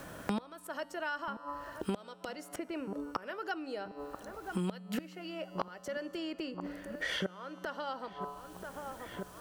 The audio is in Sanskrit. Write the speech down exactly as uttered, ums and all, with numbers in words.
मम सहचराः मम परिस्थितिम् अनवगम्य मद्विषये आचरन्ति इति श्रान्तः अहम्।